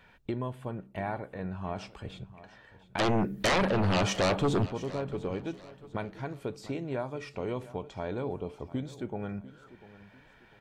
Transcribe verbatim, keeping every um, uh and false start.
immer von R N H sprechen. Ein R N H-Status in Portugal bedeutet, man kann für zehn Jahre Steuervorteile oder Vergünstigungen